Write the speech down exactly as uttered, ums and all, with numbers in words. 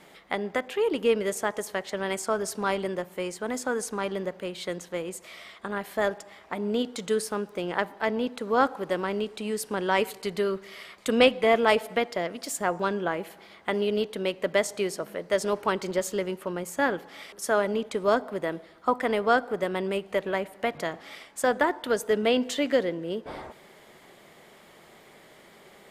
And that really gave me the satisfaction when I saw the smile in the face, when I saw the smile in the patient's face, and I felt I need to do something. I, I need to work with them. I need to use my life to do, to make their life better. We just have one life, and you need to make the best use of it. There's no point in just living for myself. So I need to work with them. How can I work with them and make their life better? So that was the main trigger in me.